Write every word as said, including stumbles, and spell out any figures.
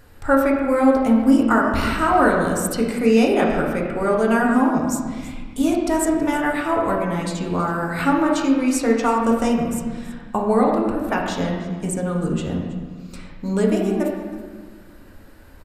perfect world, and we are powerless to create a perfect world in our homes. It doesn't matter how organized you are or how much you research all the things. A world of perfection is an illusion. Living in the